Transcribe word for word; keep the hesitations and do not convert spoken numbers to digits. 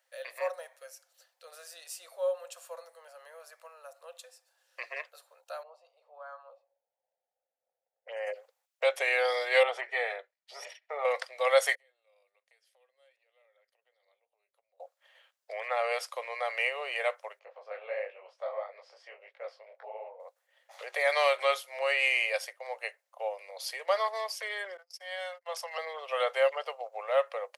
el uh-huh. Fortnite, pues. Entonces sí, sí juego mucho Fortnite con mis amigos, así por las noches. Uh-huh. Nos juntamos y, y jugamos. Eh, fíjate, yo, yo ahora sí que... No, ahora sí que lo, lo que es Fortnite, yo la verdad creo que nada más lo jugué como una vez con un amigo y era porque pues a él le, le gustaba, no sé si ubicas un juego... Ahorita ya no, no es muy así como que conocido, bueno, no, sí, sí es más o menos relativamente popular, pero